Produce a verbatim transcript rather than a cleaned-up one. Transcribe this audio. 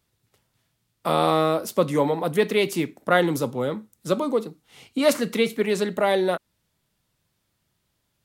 э, с подъемом, а две трети правильным забоем, забой годен. Если треть перерезали правильно,